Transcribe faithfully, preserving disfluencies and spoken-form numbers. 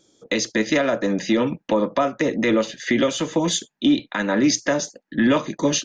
especial atención por parte de los filósofos y analistas lógicos